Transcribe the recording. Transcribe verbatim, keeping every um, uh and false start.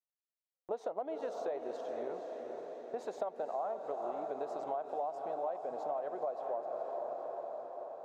Listen, let me just say this to you. This is something I believe, and this is my philosophy in life, and it's not everybody's philosophy.